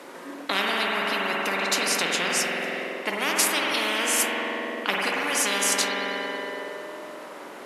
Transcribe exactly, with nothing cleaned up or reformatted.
I'm only working with thirty-two stitches. The next thing is, I couldn't resist